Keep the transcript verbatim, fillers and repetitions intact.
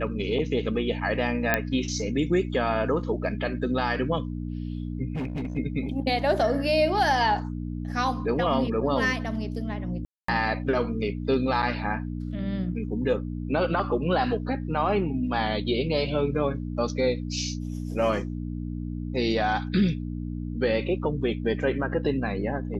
đồng nghĩa việc là bây giờ Hải đang uh, chia sẻ bí quyết cho đối thủ cạnh tranh tương lai đúng không? Nghe đối thủ ghê quá à. Không, đúng đồng không? Nghiệp đúng tương không? Lai, đồng nghiệp tương lai, đồng nghiệp. À, đồng nghiệp tương lai hả? Ừ. Cũng được. Nó nó cũng là một cách nói mà dễ nghe hơn thôi. Ok. Rồi. Thì uh, về cái công việc về trade marketing này á, thì